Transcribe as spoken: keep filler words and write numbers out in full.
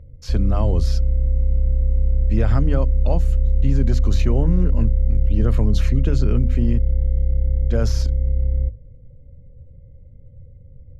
hinaus. Wir haben ja oft diese Diskussion, und jeder von uns fühlt das irgendwie, dass